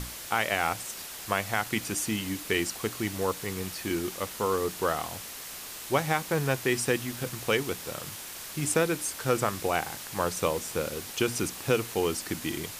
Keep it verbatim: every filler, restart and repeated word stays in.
I asked, my happy-to-see-you face quickly morphing into a furrowed brow. What happened that they said you couldn't play with them? He said it's 'cause I'm black, Marcel said, just as pitiful as could be.